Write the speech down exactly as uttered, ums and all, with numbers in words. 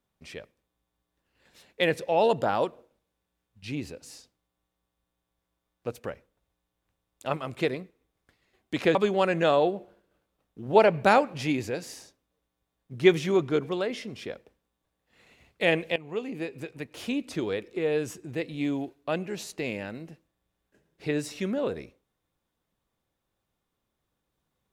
relationship. And it's all about Jesus. Let's pray. I'm, I'm kidding, because you probably want to know what about Jesus gives you a good relationship. And, and really the, the, the key to it is that you understand his humility.